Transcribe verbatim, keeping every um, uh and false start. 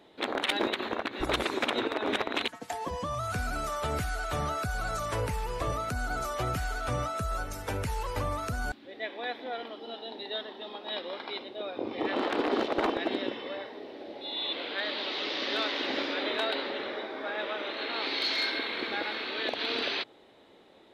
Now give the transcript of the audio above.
এতিয়া গৈ আছোঁ আৰু নতুন নতুন ৰিজৰ্ট একদম মানে ৰ'দ দি আছে গাড়ী গৈ আছোঁ খাই আছোঁ নতুন ৰিজৰ্ট মালিগাঁও ফ্লাইঅভাৰ হৈছে ন তাত আমি গৈ আছোঁ